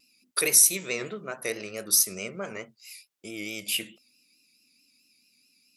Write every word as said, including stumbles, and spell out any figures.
Cresci vendo na telinha do cinema, né, e tipo